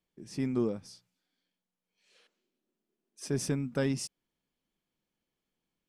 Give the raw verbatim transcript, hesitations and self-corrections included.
sin dudas. sesenta y cinco.